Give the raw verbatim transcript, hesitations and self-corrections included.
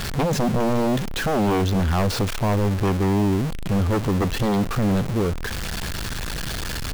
Vincent remained two years in the house of Father de Berulle in the hope of obtaining permanent work.